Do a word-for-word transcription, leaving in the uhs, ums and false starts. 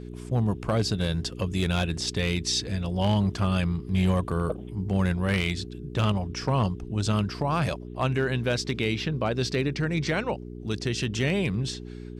former president of the United States and a longtime New Yorker, born and raised, Donald Trump, was on trial under investigation by the state attorney general. Letitia James